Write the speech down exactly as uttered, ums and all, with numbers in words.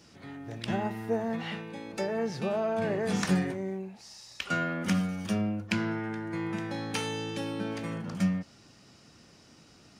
Then nothing is what it seems.